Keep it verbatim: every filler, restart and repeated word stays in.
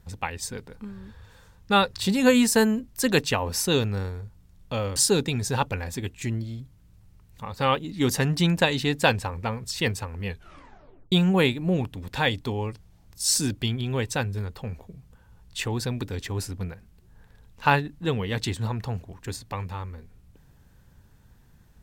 是白色的。嗯，那奇迹科医生这个角色呢，呃，设定是他本来是个军医，啊，他有曾经在一些战场当现场面，因为目睹太多士兵因为战争的痛苦，求生不得，求死不能，他认为要解除他们痛苦，就是帮他们